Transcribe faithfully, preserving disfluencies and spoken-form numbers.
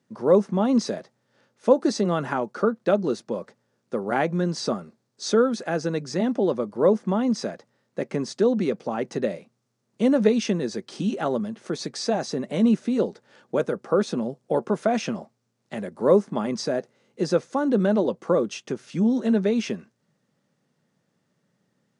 Growth Mindset, focusing on how Kirk Douglas' book, The Ragman's Son, serves as an example of a growth mindset that can still be applied today. Innovation is a key element for success in any field, whether personal or professional, and a growth mindset is a fundamental approach to fuel innovation.